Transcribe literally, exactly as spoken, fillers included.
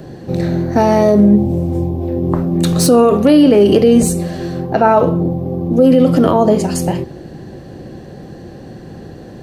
Um, so really it is about really looking at all these aspects.